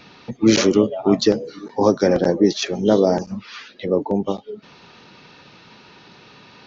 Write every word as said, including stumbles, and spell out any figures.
w'ijuru ujya uhagarara bityo n'abantu ntibagomba